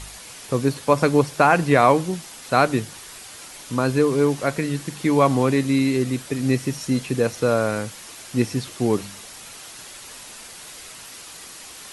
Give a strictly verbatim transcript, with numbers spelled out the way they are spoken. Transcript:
Talvez tu possa gostar de algo, sabe? Mas eu, eu acredito que o amor, ele, ele pre- necessite dessa, desse esforço.